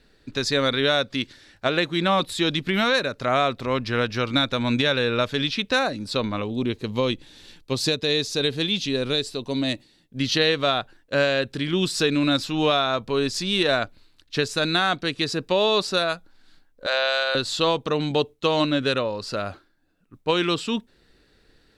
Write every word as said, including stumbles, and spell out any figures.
Siamo arrivati all'equinozio di primavera, tra l'altro oggi è la giornata mondiale della felicità, insomma l'augurio è che voi possiate essere felici. Del resto, come diceva eh, Trilussa in una sua poesia, c'è sta nape che se posa eh, sopra un bottone de rosa, poi lo su